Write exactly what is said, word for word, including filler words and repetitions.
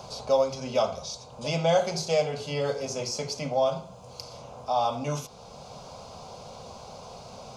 going to the youngest. The American standard here is a sixty-one. Um, new